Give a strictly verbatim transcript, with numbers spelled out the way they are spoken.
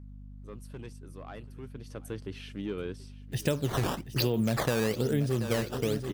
Sonst finde ich, so ein Tool finde ich tatsächlich schwierig. Ich glaube, es ist so Meta oder irgend so ein Werkzeug.